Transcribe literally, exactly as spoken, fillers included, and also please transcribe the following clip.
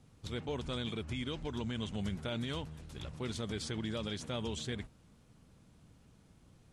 Reportan el retiro, por lo menos momentáneo, de la Fuerza de Seguridad del Estado cerca